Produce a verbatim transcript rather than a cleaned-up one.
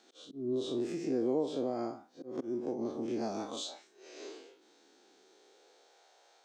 y luego se va, se va poniendo un poco más complicada la cosa.